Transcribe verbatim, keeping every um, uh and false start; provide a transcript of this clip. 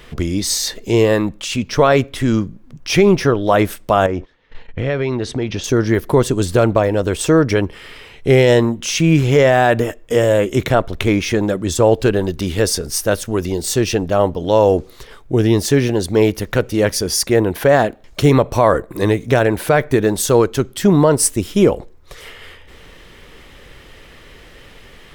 piece, and she tried to change her life by having this major surgery. Of course, it was done by another surgeon, and she had a, a complication that resulted in a dehiscence. That's where the incision down below, where the incision is made to cut the excess skin and fat, came apart, and it got infected, and so it took two months to heal.